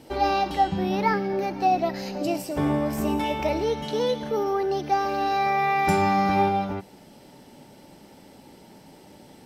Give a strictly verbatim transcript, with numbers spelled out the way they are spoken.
कभी रंग तेरा जिस मुंह से निकली की खून का है।